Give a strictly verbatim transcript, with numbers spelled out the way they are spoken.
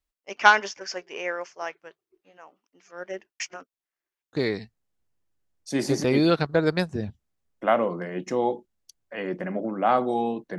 It kind of just looks like the aero flag, but, you know, inverted. Okay. Sí, sí, sí. ¿Te ayuda a cambiar de ambiente? Claro, de hecho, eh, tenemos un lago, tenemos